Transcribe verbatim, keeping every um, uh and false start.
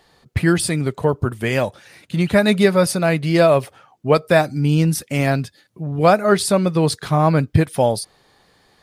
piercing the corporate veil. Can you kind of give us an idea of what that means and what are some of those common pitfalls?